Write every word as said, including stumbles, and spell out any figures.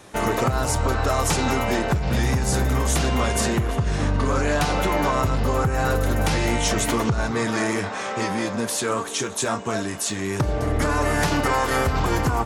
Хоть раз пытался любить, близок грустный мотив. Горе от тумана, горе от любви, чувства на мели, и видно все к чертям полетит. Горим, горим, мы